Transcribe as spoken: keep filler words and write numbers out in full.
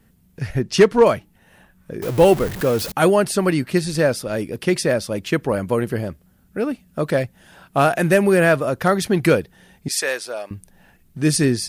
Chip Roy, Boebert goes, I want somebody who kisses ass like, kicks ass like Chip Roy. I'm voting for him. Really? Okay. Uh, and then we're going to have uh, Congressman Good. He says, um, this is